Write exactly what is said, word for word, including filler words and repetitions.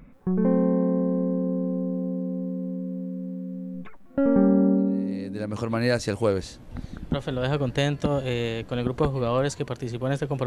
Eh, de la mejor manera hacia el jueves. Profe, lo deja contento eh, con el grupo de jugadores que participó en este compromiso.